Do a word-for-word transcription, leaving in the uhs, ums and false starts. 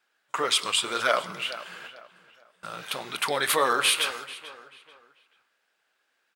Christmas if it happens. Uh, it's on the twenty-first.